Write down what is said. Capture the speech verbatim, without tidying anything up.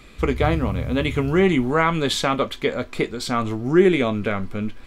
put a gainer on it, and then you can really ram this sound up to get a kit that sounds really undampened,